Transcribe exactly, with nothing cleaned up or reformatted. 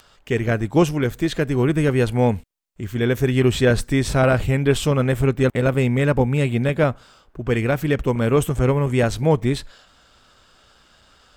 Και εργατικός βουλευτής κατηγορείται για βιασμό. Η φιλελεύθερη γερουσιαστής Σάρα Χέντερσον ανέφερε ότι έλαβε email από μια γυναίκα που περιγράφει λεπτομερώς τον φερόμενο βιασμό της,